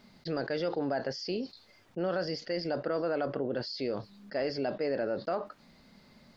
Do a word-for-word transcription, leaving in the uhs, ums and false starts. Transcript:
que jo combat ací no resisteix la prova de la progressió, que és la pedra de toc